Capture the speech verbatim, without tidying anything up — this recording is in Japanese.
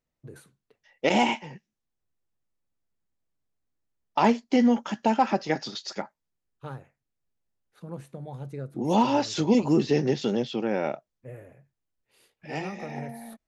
ですって。えー、相手の方がはちがつふつか。はい。その人もはちがつふつか。うわー、すごい偶然ですね、それ。ええ。なんかね、